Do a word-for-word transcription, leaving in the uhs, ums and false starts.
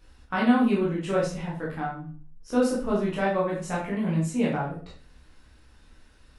I know he would rejoice to have her come. So suppose we drive over this afternoon and see about it."